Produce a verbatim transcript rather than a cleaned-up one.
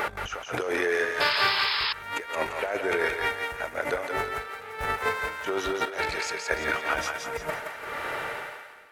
شهدای گرانقدر همدان جز نرگس سریع هست.